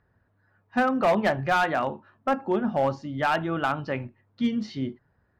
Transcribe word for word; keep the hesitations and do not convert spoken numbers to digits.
香港人加油，不管何時也要冷靜，堅持